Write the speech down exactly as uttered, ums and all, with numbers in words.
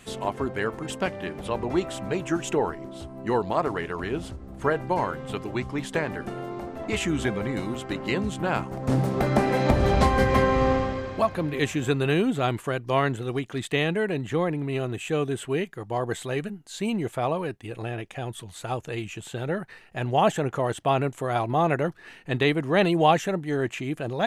offer their perspectives on the week's major stories. Your moderator is Fred Barnes of the Weekly Standard. Issues in the News begins now. Welcome to Issues in the News. I'm Fred Barnes of the Weekly Standard, and joining me on the show this week are Barbara Slavin, Senior Fellow at the Atlantic Council South Asia Center and Washington correspondent for Al Monitor, and David Rennie, Washington Bureau Chief and